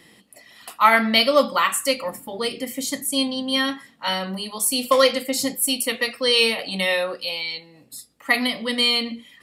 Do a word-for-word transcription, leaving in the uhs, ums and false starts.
Our megaloblastic or folate deficiency anemia, um, we will see folate deficiency typically, you know, in pregnant women,